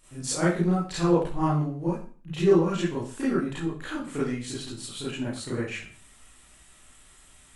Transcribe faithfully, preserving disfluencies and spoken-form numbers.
Hence, I could not tell upon what geological theory to account for the existence of such an excavation.